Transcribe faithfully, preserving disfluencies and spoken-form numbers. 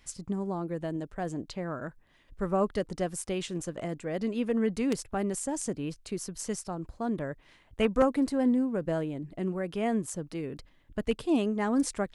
no longer than the present terror, provoked at the devastations of Edred and even reduced by necessity to subsist on plunder, they broke into a new rebellion and were again subdued. But the king now instructed